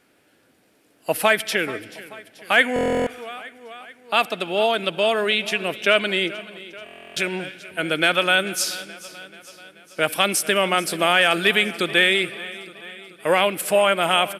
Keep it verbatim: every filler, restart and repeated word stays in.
of five children. I grew up after the war in the border region of Germany, Belgium, and the Netherlands, where Frans Timmermans and I are living today around four and a half